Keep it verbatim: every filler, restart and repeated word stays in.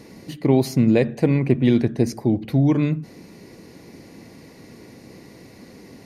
Aus gleich großen Lettern gebildete Skulpturen